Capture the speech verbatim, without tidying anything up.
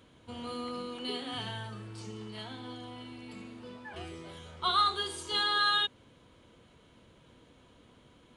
Moon out tonight. All the stars.